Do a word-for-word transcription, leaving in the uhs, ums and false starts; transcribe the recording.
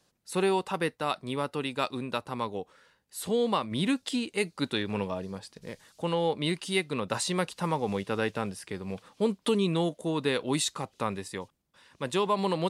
それを食べた鶏が産んだ卵、相馬ミルキーエッグというものがありましてね、このミルキーエッグのだし巻き卵もいただいたんですけれども、本当に濃厚で美味しかったんですよ。まあ、常磐ものも